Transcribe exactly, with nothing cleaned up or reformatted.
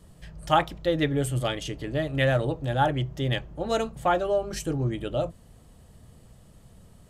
Takipte edebiliyorsunuz aynı şekilde neler olup neler bittiğini. Umarım faydalı olmuştur bu videoda.